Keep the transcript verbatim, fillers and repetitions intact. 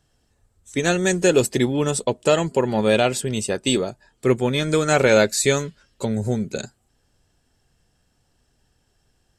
Finalmente los tribunos optaron por moderar su iniciativa, proponiendo una redacción conjunta.